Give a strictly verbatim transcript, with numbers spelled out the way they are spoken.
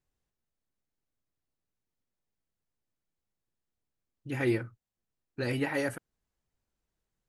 دي حقيقة. لا، هي دي حقيقة.